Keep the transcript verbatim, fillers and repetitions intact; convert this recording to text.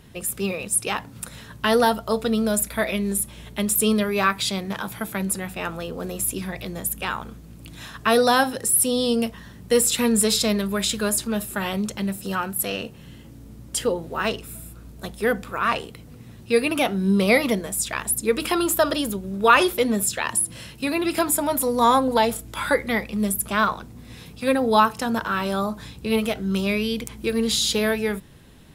experienced yet. I love opening those curtains and seeing the reaction of her friends and her family when they see her in this gown. I love seeing this transition of where she goes from a friend and a fiance to a wife. Like, you're a bride. You're gonna get married in this dress. You're becoming somebody's wife in this dress. You're gonna become someone's long life partner in this gown. You're gonna walk down the aisle. You're gonna get married. You're gonna share your